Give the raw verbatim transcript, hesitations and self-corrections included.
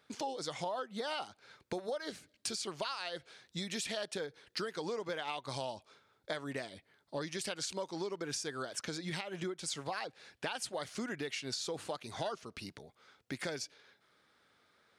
Full, is it hard? Yeah. But what if to survive, you just had to drink a little bit of alcohol every day, or you just had to smoke a little bit of cigarettes because you had to do it to survive? That's why food addiction is so fucking hard for people, because